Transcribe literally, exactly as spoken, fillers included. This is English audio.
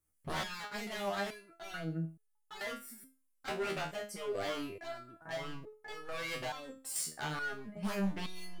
Yeah, I know, I, um, I, I worry about that too. I, um, I, I worry about, um, him being